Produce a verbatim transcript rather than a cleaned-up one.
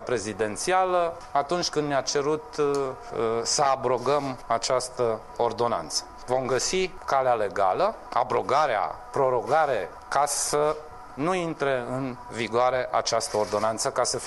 prezidențială atunci când ne-a cerut uh, să abrogăm această ordonanță. Vom găsi calea legală, abrogarea, prorogare, ca să nu intre în vigoare această ordonanță, ca să